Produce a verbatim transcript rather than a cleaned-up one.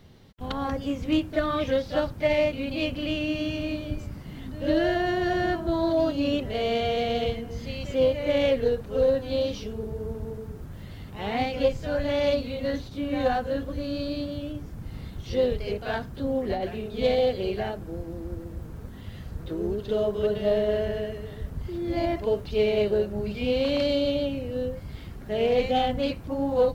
À dix-huit ans, je sortais d'une église de mon hymen. C'était le premier jour. Un gai soleil, une suave brise, jetait partout la lumière et l'amour. Tout au bonheur, les paupières mouillées, près d'un époux au